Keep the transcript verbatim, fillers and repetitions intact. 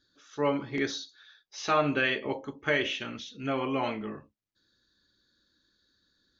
from his Sunday occupations no longer.